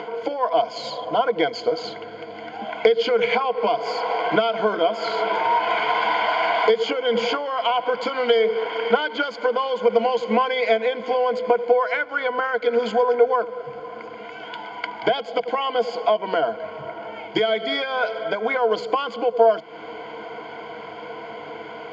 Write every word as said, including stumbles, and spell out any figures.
for us, not against us. It should help us, not hurt us. It should ensure opportunity, not just for those with the most money and influence, but for every American who's willing to work. That's the promise of America. The idea that we are responsible for our